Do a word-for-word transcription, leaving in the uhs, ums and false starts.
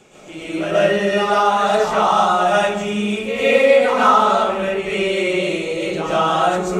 शाह जी के नाम पे